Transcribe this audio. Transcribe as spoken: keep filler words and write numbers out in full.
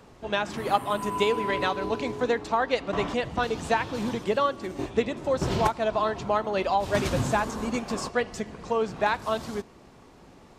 Mastery up onto Daily right now. They're looking for their target, but they can't find exactly who to get onto. They did force a block out of Orange Marmalade already, but Sats needing to sprint to close back onto his